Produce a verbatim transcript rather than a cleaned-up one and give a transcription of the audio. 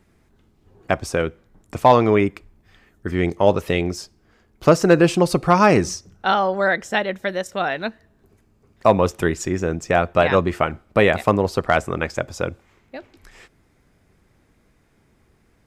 episode the following week, reviewing all the things, plus an additional surprise. Oh, we're excited for this one. Almost three seasons, yeah, but yeah. It'll be fun. But yeah, yeah, fun little surprise in the next episode.